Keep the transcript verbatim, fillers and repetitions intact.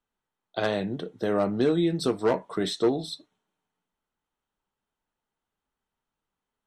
And there are millions of rock crystals.